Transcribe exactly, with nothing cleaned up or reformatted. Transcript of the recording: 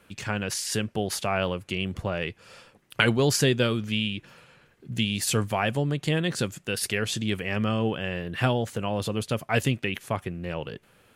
kind of simple style of gameplay. I will say, though, the the survival mechanics of the scarcity of ammo and health and all this other stuff, I think they fucking nailed it.